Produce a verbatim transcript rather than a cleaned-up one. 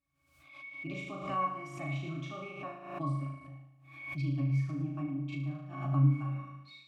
Když potkáte staršího člověka, pozdravte, říkají shodně paní učitelka a pan farář.